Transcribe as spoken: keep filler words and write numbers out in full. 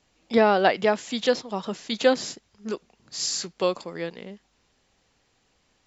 Yeah, like their features !wah! her features look super Korean eh